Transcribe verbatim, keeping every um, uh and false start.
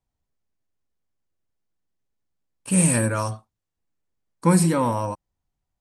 Che era? Come si chiamava?